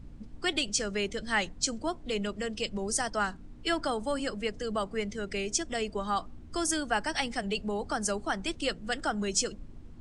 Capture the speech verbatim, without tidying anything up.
quyết định trở về Thượng Hải, Trung Quốc để nộp đơn kiện bố ra tòa, yêu cầu vô hiệu việc từ bỏ quyền thừa kế trước đây của họ. Cô Dư và các anh khẳng định bố còn giấu khoản tiết kiệm vẫn còn mười triệu.